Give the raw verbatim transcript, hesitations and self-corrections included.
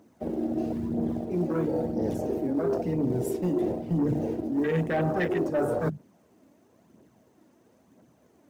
Embroidery, yes. If you're not keen, you see, you, you can take it as a